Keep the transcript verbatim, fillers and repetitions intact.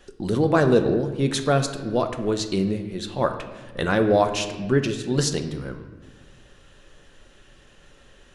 Little by little, he expressed what was in his heart, and I watched Bridget listening to him.